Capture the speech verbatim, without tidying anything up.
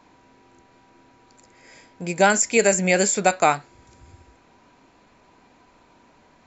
гигантские размеры судака